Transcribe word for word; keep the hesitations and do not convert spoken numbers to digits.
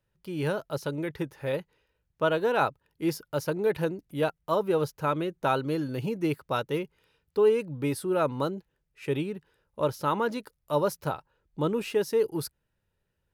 कि यह असंगठित है, पर अगर आप इस असंगठन या अव्यवस्था में तालमेल नहीं देख पाते, तो एक बेसुरा मन, शरीर और सामाजिक अवस्था मनुष्य से उस